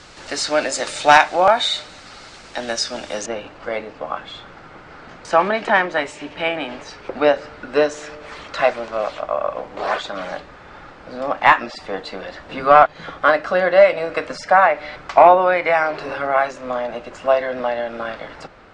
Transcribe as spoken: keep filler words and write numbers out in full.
This one is a flat wash, and this one is a graded wash. So many times I see paintings with this type of a, a wash on it. There's no atmosphere to it. If you go out on a clear day and you look at the sky, all the way down to the horizon line, it gets lighter and lighter and lighter.